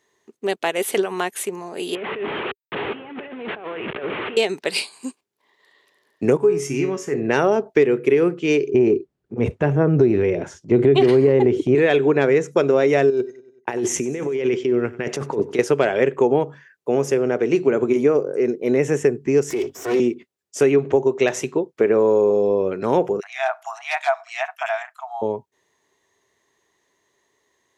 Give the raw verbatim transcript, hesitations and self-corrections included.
me parece lo máximo y ese es siempre mi favorito, siempre. No coincidimos en nada, pero creo que eh, me estás dando ideas. Yo creo que voy a elegir alguna vez cuando vaya al, al cine, voy a elegir unos nachos con queso para ver cómo, cómo se ve una película, porque yo en, en ese sentido sí, soy, soy un poco clásico, pero no, podría, podría cambiar para ver cómo...